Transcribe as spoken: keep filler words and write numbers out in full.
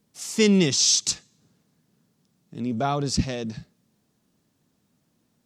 finished. And he bowed his head